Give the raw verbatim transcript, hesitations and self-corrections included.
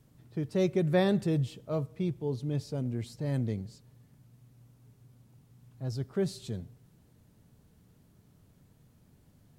to take advantage of people's misunderstandings. As a Christian,